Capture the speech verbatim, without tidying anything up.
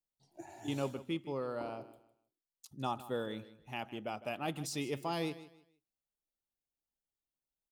You know, but people are uh, not very happy about that, and I can see if I